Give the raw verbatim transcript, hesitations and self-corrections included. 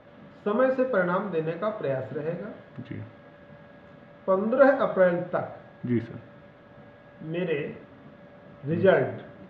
समय से परिणाम देने का प्रयास रहेगा जी। पंद्रह अप्रैल तक जी सर मेरे रिजल्ट